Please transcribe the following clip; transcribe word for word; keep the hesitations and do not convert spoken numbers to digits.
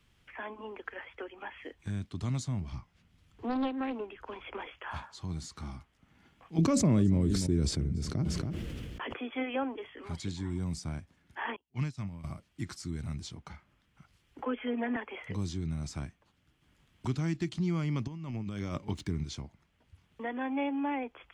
さんにんで暮らしております。えっと旦那さんはにねんまえに離婚しました。あ、そうですか。お母さんは今おいくつでいらっしゃるんですか？はちじゅうよんです。はちじゅうよんさい。はい。お姉様はいくつ上なんでしょうか？ごじゅうななです。ごじゅうななさい。具体的には今どんな問題が起きてるんでしょう？ななねんまえ